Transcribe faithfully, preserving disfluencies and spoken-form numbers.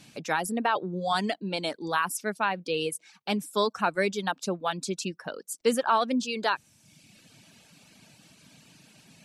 It dries in about one minute, lasts for five days, and full coverage in up to one to two coats. Visit olive and june dot com.